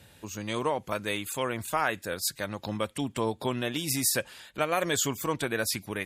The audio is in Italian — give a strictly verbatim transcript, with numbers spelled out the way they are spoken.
In Europa dei foreign fighters che hanno combattuto con l'ISIS, l'allarme sul fronte della sicurezza